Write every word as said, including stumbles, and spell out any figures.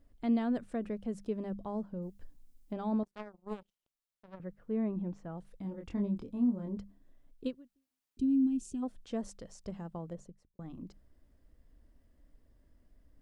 And now that Frederick has given up all hope, and almost all wish of ever clearing himself and returning to England, it would be doing myself justice to have all this explained.